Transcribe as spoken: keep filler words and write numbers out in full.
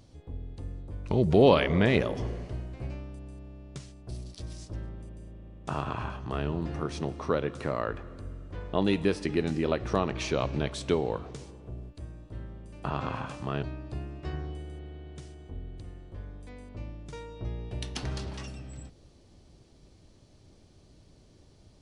Oh boy, mail. Ah, my own personal credit card. I'll need this to get in the electronics shop next door. Ah, my...